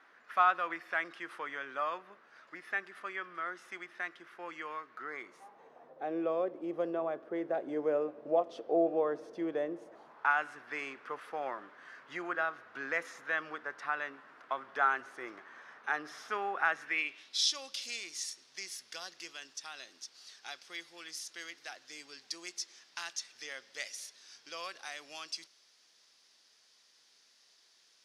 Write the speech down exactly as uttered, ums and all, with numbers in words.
Father, we thank you for your love. We thank you for your mercy. We thank you for your grace. And Lord, even now I pray that you will watch over our students as they perform. You would have blessed them with the talent of dancing. And so as they showcase this God-given talent, I pray, Holy Spirit, that they will do it at their best. Lord, I want you to